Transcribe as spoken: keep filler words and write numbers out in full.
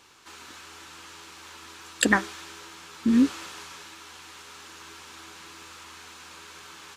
Kenapa? Hmm?